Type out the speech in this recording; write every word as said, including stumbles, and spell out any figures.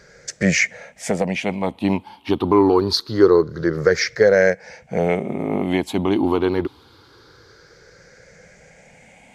Spíš se zamýšlím nad tím, že to byl loňský rok, kdy veškeré věci byly uvedeny do